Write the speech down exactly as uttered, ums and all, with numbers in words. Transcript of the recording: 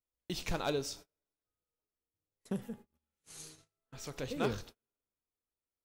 Ich kann alles. Es ist doch gleich hey. Nacht.